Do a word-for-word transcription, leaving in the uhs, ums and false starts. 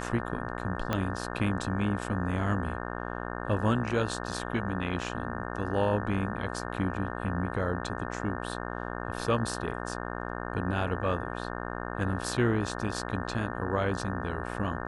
frequent complaints came to me from the army of unjust discrimination, the law being executed in regard to the troops of some states, but not of others, and of serious discontent arising therefrom.